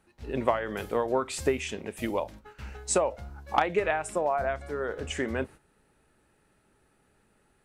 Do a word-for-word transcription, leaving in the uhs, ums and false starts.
environment or a workstation, if you will. So I get asked a lot after a treatment,